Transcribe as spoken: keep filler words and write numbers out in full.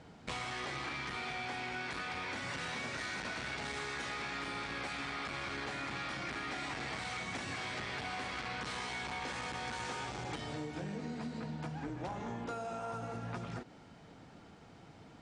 We wonder